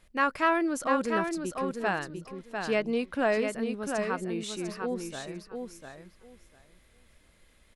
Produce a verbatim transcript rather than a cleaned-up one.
Now Karen was old now, enough Karen to be confirmed. Enough to be confirmed. She had new clothes, had and new he was to have new shoes also.